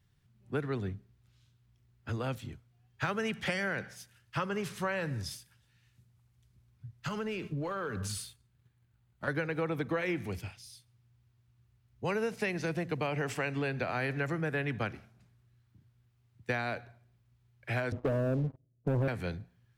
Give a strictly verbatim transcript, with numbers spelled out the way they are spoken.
Literally, I love you. How many parents, how many friends, how many words are gonna go to the grave with us? One of the things I think about her friend Linda, I have never met anybody that has gone to heaven